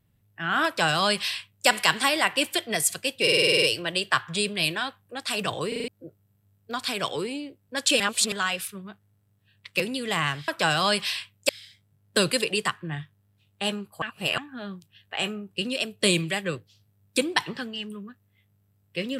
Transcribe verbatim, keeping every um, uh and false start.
Đó, trời ơi, Trâm cảm thấy là cái fitness và cái chuyện mà đi tập gym này nó nó thay đổi nó thay đổi nó change life luôn á. Kiểu như là trời ơi, từ cái việc đi tập nè, em khỏe hơn và em kiểu như em tìm ra được chính bản thân em luôn á. Kiểu như